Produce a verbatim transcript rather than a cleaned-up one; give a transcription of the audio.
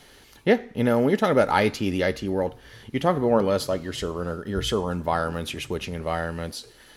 Yeah, you know, when you're talking about I T, the I T world, you're talking more or less like your server, your server environments, your switching environments.